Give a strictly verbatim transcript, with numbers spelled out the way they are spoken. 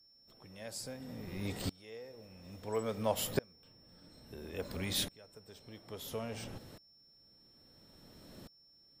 Conhecem e que é um problema do nosso tempo. É por isso que há tantas preocupações